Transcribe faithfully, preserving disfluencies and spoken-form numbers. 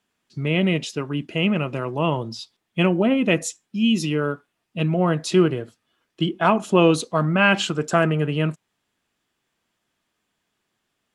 manage the repayment of their loans in a way that's easier and more intuitive. The outflows are matched to the timing of the inflows.